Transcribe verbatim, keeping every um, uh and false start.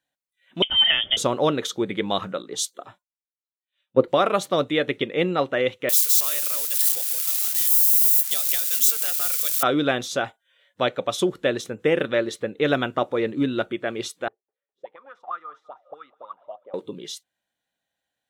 Mutta se on onneksi kuitenkin mahdollista. Mutta parasta on tietenkin ennaltaehkäistä sairaudet kokonaan. Ja käytännössä tämä tarkoittaa yleensä vaikkapa suhteellisten terveellisten elämäntapojen ylläpitämistä sekä myös ajoissa hoitoon hakeutumista.